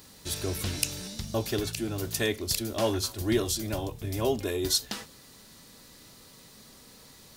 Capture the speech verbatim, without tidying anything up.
Just go from, okay, let's do another take, let's do, oh, this the reals, you know, in the old days,